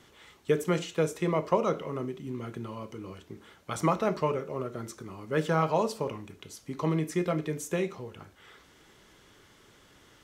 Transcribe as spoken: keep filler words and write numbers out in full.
Jetzt möchte ich das Thema Product Owner mit Ihnen mal genauer beleuchten. Was macht ein Product Owner ganz genau? Welche Herausforderungen gibt es? Wie kommuniziert er mit den Stakeholdern?